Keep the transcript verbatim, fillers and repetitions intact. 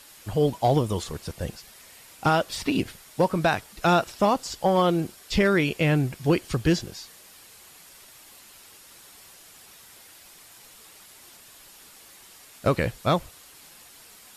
hold all of those sorts of things. Uh, Steve, welcome back. Uh, thoughts on Terry and Voight for Business? Okay, well,